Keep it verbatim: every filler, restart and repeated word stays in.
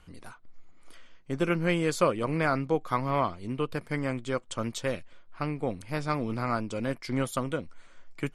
합니다. 이들은 회의에서 영내 안보 강화와 인도태평양 지역 전체 항공, 해상 운항 안전의 중요성 등